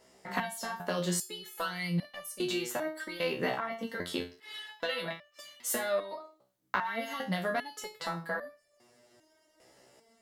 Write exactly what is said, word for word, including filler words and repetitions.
kind of stuff. They'll just be fun S V Gs that I create that I think are cute. But anyway, so I had never been a TikToker.